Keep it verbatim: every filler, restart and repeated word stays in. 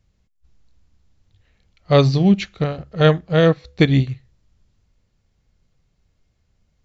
озвучка эм эф три